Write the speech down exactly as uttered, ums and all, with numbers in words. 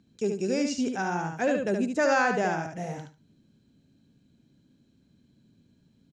ƙirƙire shi a alif ɗari tara da ɗaya.